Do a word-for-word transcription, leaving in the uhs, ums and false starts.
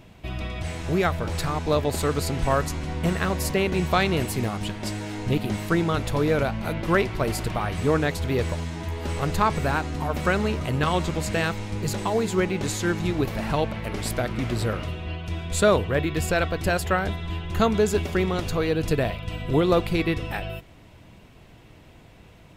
We offer top-level service and parts and outstanding financing options, making Fremont Toyota a great place to buy your next vehicle. On top of that, our friendly and knowledgeable staff is always ready to serve you with the help and respect you deserve. So, ready to set up a test drive? Come visit Fremont Toyota today. We're located at